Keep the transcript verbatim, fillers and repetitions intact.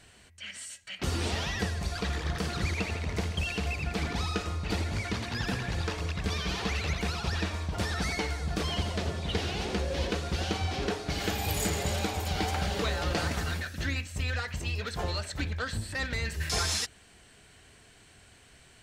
It was full of squeaky persimmons.